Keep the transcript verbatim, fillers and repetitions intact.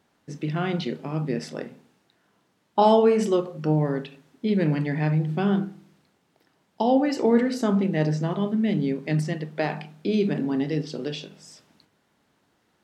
is behind you, obviously. Always look bored, even when you're having fun. Always order something that is not on the menu and send it back, even when it is delicious.